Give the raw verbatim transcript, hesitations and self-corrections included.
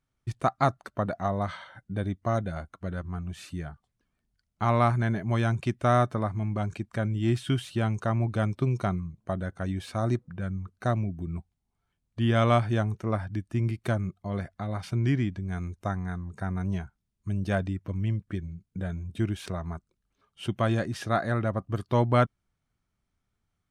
taat kepada Allah daripada kepada manusia. Allah nenek moyang kita telah membangkitkan Yesus yang kamu gantungkan pada kayu salib dan kamu bunuh. Dialah yang telah ditinggikan oleh Allah sendiri dengan tangan kanannya, menjadi pemimpin dan juru selamat, supaya Israel dapat bertobat